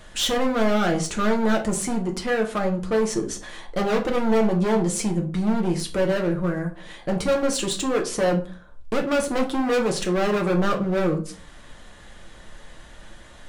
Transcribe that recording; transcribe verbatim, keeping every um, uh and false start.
shutting my eyes, trying not to see the terrifying places, and opening them again to see the beauty spread everywhere, until Mister Stewart said, "It must make you nervous to ride over mountain roads."